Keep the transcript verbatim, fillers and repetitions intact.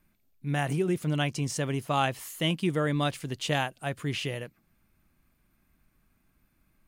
Matt Healy from the nineteen seventy-five, thank you very much for the chat. I appreciate it.